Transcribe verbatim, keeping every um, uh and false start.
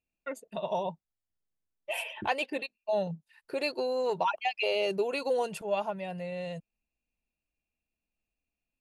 어어. 아니 그리고 어 그리고 만약에 놀이공원 좋아하면은